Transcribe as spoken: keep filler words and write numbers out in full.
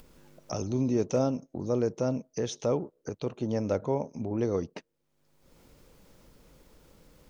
Aldundietan, udaletan ez dago etorkinendako bulegorik.